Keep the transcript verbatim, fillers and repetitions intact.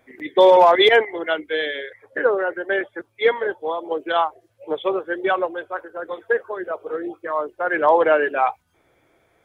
y todo va bien, durante, espero durante el mes de septiembre podamos ya nosotros enviar los mensajes al Consejo y la provincia avanzar en la obra de la